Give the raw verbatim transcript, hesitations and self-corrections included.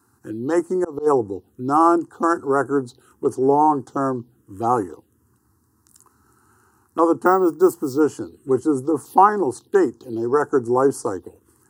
and making available non-current records with long-term value. Now, the term is disposition, which is the final state in a record's life cycle,